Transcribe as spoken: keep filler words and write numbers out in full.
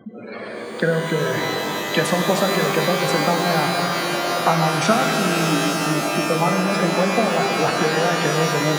Creo que, que son cosas que, que tengo que sentarme a, a analizar y, y, y tomar en cuenta las, las prioridades que debo tener